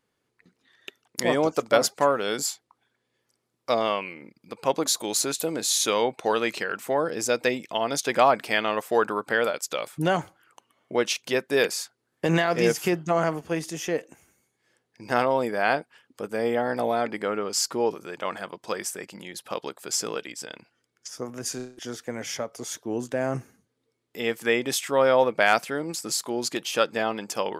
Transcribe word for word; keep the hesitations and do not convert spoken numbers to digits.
You know what the best part is? Um, the public school system is so poorly cared for is that they, honest to God, cannot afford to repair that stuff. No. Which, get this. And now these if, kids don't have a place to shit. Not only that, but they aren't allowed to go to a school that they don't have a place they can use public facilities in. So this is just going to shut the schools down? If they destroy all the bathrooms, the schools get shut down until